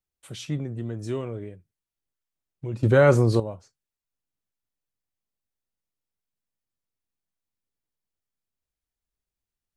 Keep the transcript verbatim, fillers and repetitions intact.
verschiedene Dimensionen gehen. Multiversen und sowas.